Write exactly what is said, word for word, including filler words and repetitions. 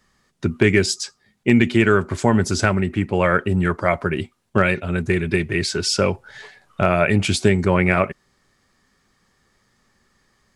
the biggest indicator of performance is how many people are in your property, right, on a day-to-day basis. So uh, interesting going out